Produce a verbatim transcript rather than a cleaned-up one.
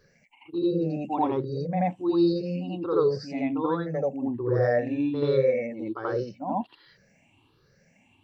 Y por allí me fui introduciendo en lo cultural de, del país, ¿no?